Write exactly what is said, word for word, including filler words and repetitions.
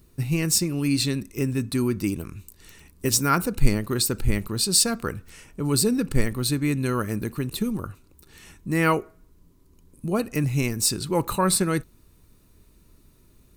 enhancing lesion in the duodenum. It's not the pancreas. The pancreas is separate. If it was in the pancreas, it would be a neuroendocrine tumor. Now, what enhances? Well, carcinoid